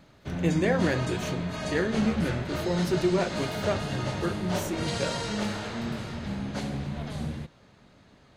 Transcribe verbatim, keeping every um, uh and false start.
In their rendition, Gary Newman performs a duet with frontman Burton C. Bell.